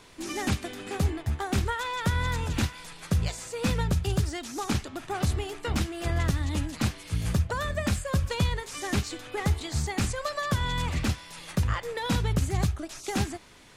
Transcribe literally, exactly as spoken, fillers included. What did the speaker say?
Not the corner of my eye. You seem uneasy, want to approach me, throw me a line. But there's something inside you grabs your sense of my mind. I know exactly, cause it